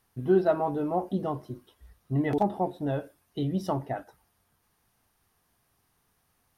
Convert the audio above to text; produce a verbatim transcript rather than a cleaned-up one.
Deux amendements identiques, numéros cent trente-neuf et huit cent quatre.